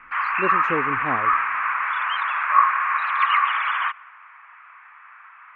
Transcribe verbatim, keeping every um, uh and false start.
Little children hide.